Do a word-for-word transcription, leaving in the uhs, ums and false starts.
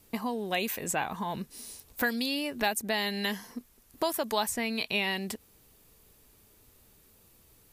My whole life is at home. For me, that's been both a blessing and